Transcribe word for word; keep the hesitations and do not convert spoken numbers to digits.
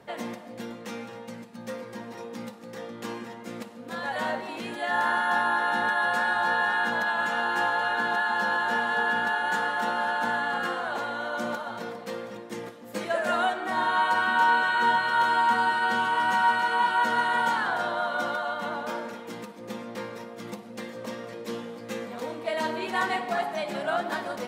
Me cueste llorona, no te